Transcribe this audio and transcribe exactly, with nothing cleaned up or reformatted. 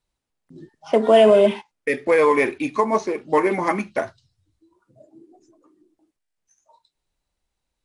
Se puede volver. Se puede volver. ¿Y cómo se volvemos a mixta?